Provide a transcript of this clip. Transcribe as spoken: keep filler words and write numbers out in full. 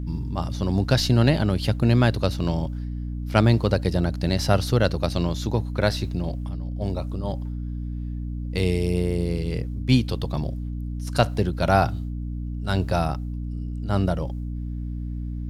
まあその昔のね、あのひゃくねんまえとかそのフラメンコだけじゃなくてね、サルソラとかそのすごくクラシックの、あの音楽の、えー、ビートとかも使ってるから、なんかなんだろ